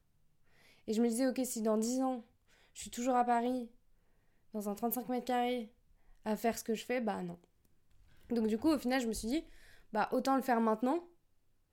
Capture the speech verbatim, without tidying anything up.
Et je me disais, ok, si dans dix ans, je suis toujours à Paris, dans un trente-cinq mètres carrés, à faire ce que je fais, bah non. Donc du coup, au final, je me suis dit, bah autant le faire maintenant,